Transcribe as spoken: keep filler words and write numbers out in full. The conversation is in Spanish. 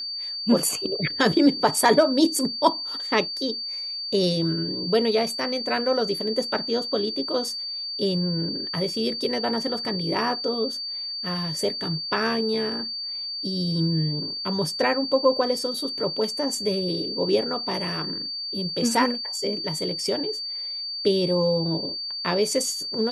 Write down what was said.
Por si a mí me pasa lo mismo aquí. Em, bueno, ya están entrando los diferentes partidos políticos en, a decidir quiénes van a ser los candidatos, a hacer campaña y mm, a mostrar un poco cuáles son sus propuestas de gobierno para mm, empezar Ujú. las, e- las elecciones, pero a veces uno